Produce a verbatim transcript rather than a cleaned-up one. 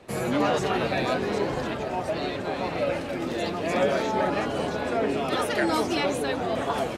Yo soy novia y soy